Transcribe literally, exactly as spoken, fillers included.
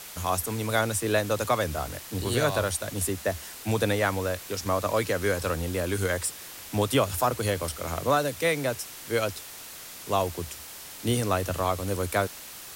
haastunut, niin mä käyn silleen tuota kaventaa ne niin vyöheterosta, niin sitten muuten ne jää mulle, jos mä otan oikean vyöheteron, niin liian lyhyeksi. Mutta joo, farkkuihin ei koskaan rahaa. Mä laitan kengät, vyöt, laukut, niihin laitan raakon, ne voi käyttää.